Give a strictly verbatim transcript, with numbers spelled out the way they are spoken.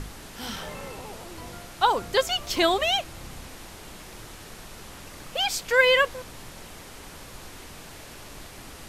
Oh, does he kill me? He straight up...